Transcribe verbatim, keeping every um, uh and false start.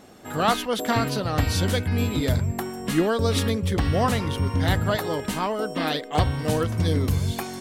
Across Wisconsin on Civic Media, you're listening to Mornings with Pat Kreitlow, powered by Up North News.